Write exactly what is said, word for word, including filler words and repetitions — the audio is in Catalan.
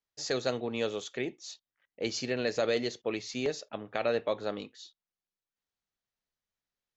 seus anguniosos crits, eixiren les abelles policies amb cara de pocs amics.